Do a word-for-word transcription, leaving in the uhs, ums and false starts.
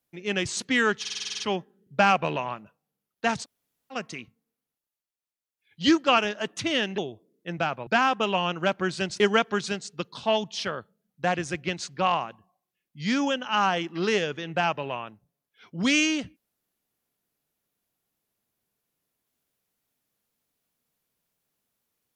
in a spiritual Babylon. That's reality. You've got to attend in Babylon. Babylon represents, it represents the culture that is against God. You and I live in Babylon. We